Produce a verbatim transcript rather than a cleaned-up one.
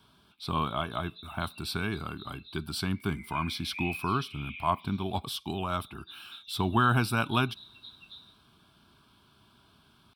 So I, I have to say, I, I did the same thing, pharmacy school first and then popped into law school after. So where has that led you?